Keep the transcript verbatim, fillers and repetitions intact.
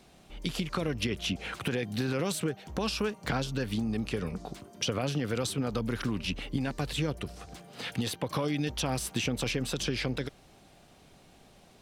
I kilkoro dzieci, które gdy dorosły, poszły każde w innym kierunku. Przeważnie wyrosły na dobrych ludzi i na patriotów. W niespokojny czas tysiąc osiemset sześćdziesiątego